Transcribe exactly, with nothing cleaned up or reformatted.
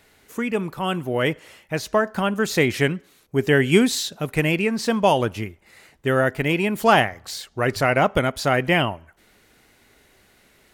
Freedom Convoy has sparked conversation with their use of Canadian symbology. There are Canadian flags, right side up and upside down.